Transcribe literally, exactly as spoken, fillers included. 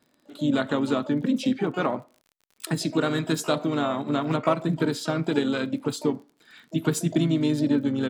chi l'ha causato in principio, però è sicuramente stata una, una, una parte interessante del, di, questo, di questi primi mesi del duemilaventi.